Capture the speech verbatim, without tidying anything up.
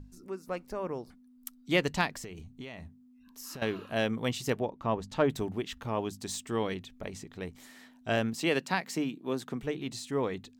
was like totaled? Yeah, the taxi. Yeah. So um, when she said what car was totaled, which car was destroyed, basically. Um, so yeah, the taxi was completely destroyed.